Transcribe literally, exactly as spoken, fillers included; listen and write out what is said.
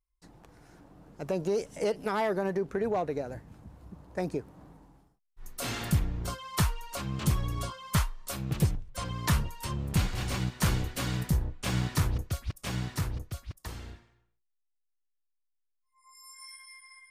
I think it and I are going to do pretty well together. Thank you.